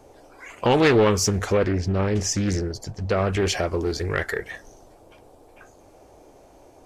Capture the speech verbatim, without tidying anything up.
Only once in Coletti's nine seasons did the Dodgers have a losing record.